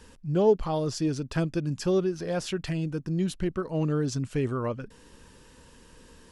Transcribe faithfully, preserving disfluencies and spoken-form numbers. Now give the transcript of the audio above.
No policy is attempted until it is ascertained that the newspaper owner is in favor of it.